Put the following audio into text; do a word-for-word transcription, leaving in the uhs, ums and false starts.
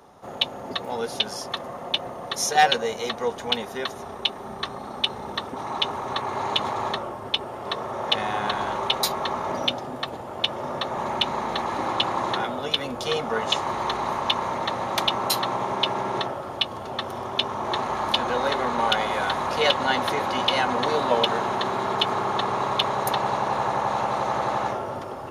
Well, this is Saturday, April twenty-fifth. And I'm leaving Cambridge to deliver my uh, Cat nine fifty M wheel loader.